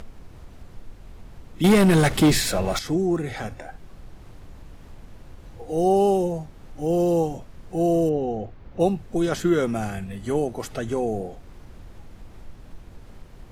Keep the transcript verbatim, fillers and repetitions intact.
Pienellä kissalla suuri hätä. Oo, oo, oo, pomppuja syömään joukosta joo.